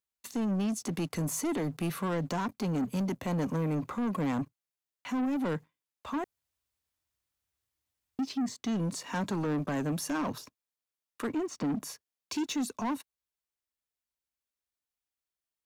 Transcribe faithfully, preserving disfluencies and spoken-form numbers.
thing needs to be considered before adopting an independent learning program. However, part of teaching students how to learn by themselves. For instance, teachers often